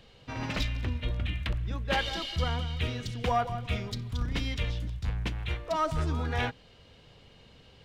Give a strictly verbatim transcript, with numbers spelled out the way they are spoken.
You got to practice what you preach, 'cause soon and